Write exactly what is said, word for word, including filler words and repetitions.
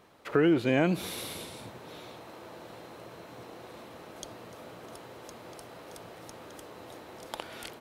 Screws in.